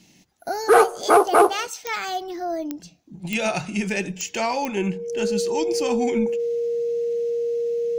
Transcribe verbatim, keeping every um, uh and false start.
Oh, was ist denn das für ein Hund? Ja, ihr werdet staunen. Das ist unser Hund.